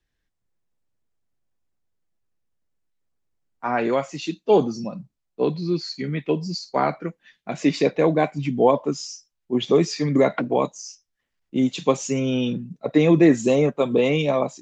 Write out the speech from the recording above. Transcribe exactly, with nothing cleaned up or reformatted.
Ah, eu assisti todos, mano. Todos os filmes, todos os quatro. Assisti até o Gato de Botas, os dois filmes do Gato de Botas. E, tipo assim, tem o desenho também.